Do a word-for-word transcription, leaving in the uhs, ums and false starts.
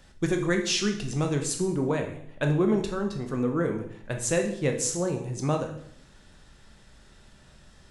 With a great shriek his mother swooned away, and the women turned him from the room, and said he had slain his mother.